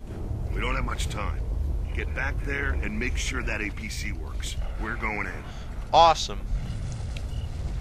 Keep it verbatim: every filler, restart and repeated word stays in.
We don't have much time. Get back there and make sure that A P C works. We're going in. Awesome.